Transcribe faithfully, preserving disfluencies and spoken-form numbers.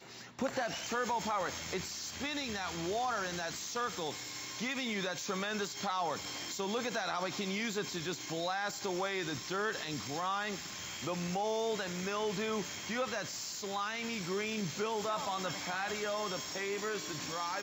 Put that turbo power. It's spinning that water in that circle, giving you that tremendous power. So look at that, how I can use it to just blast away the dirt and grime, the mold and mildew. Do you have that slimy green buildup on the patio, the pavers, the drive?